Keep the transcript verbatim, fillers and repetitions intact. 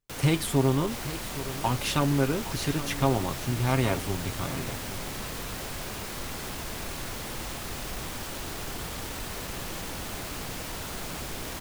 Tek sorunun akşamları dışarı çıkamamak. Çünkü her yer zombi kaynıyor.